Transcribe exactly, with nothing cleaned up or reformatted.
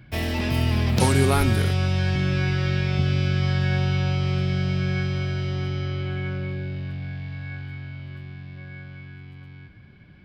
Audiolando.